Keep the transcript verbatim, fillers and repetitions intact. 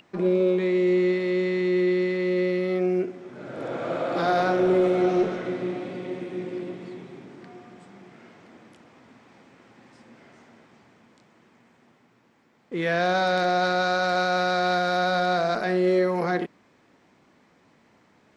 آمين. يا أيها